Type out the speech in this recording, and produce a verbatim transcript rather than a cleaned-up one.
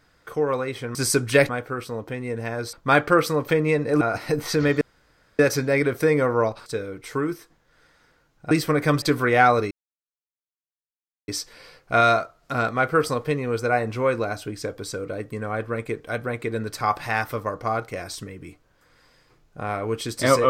correlation to subject my personal opinion has. My personal opinion, uh, so maybe that's a negative thing overall, to truth, at least when it comes to reality. Uh, uh, my personal opinion was that I enjoyed last week's episode. I, you know, I'd rank it, I'd rank it in the top half of our podcast, maybe. Uh, which is to oh, say,